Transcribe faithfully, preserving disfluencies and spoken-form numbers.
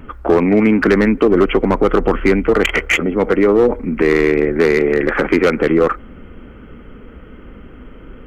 con un incremento del ocho coma cuatro por ciento respecto al mismo periodo del de, de ejercicio anterior.